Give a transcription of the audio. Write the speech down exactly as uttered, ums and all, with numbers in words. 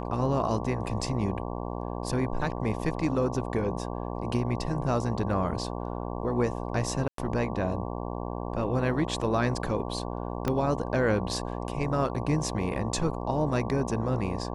Ala al-Din continued, "So he packed me fifty loads of goods and gave me ten thousand dinars, wherewith I set out for Baghdad. But when I reached the lion's copse, the wild Arabs came out against me and took all my goods and monies.